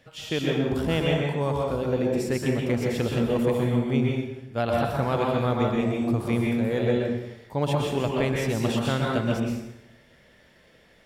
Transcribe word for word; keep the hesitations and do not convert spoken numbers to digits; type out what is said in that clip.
שלרובכם אין כוח כרגע להתעסק עם הכסף שלכם באופן יומי, ועל אחת כמה וכמה בימים מורכבים כאלה, כל מה שקשור לפנסיה, משכנתא,